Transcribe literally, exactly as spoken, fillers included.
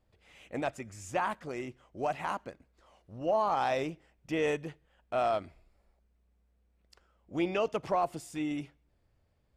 And that's exactly what happened. Why did um, we note the prophecy